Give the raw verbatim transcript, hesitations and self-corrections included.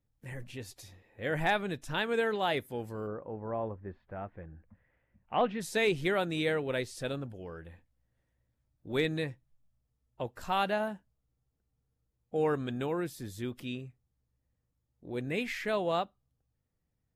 they're just, they're having a time of their life over, over all of this stuff. And I'll just say here on the air what I said on the board. When Okada or Minoru Suzuki, when they show up